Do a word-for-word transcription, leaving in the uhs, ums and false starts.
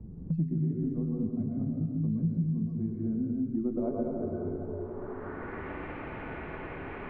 Solche Geräte sollten einfach nicht von Menschen konstruiert werden, die über dreißig sind.